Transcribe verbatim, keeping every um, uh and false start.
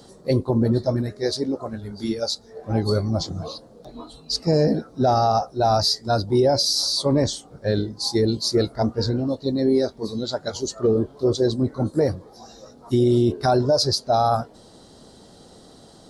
en convenio también hay que decirlo, con el Invías, con el gobierno nacional. Es que la, las, las vías son eso, el, si, el, si el campesino no tiene vías por donde sacar sus productos es muy complejo, y Caldas está